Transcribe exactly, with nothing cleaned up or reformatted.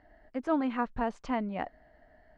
It's only half past ten yet.